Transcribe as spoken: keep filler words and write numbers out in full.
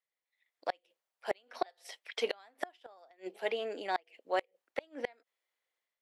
like putting clips to go on social and putting, you know, like what things they're